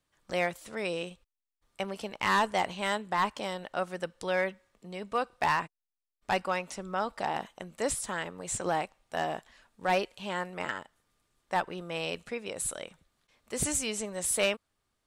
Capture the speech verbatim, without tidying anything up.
layer three, and we can add that hand back in over the blurred new book back by going to Mocha, and this time we select the right hand mat that we made previously. This is using the same